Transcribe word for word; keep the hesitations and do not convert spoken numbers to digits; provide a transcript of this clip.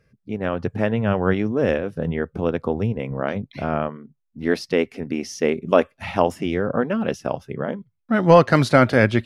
you know, depending on where you live and your political leaning, right? Um, your state can be say like healthier or not as healthy, right? Right. Well, it comes down to education.